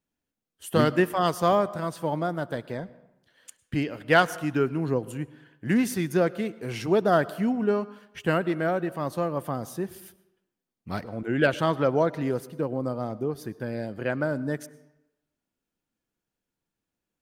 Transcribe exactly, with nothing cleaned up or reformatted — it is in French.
C'est un oui. défenseur transformé en attaquant. Puis regarde ce qu'il est devenu aujourd'hui. Lui, il s'est dit, OK, je jouais dans Q, là, j'étais un des meilleurs défenseurs offensifs. Ouais. On a eu la chance de le voir avec les Huskies de Rwanda. C'était vraiment un ex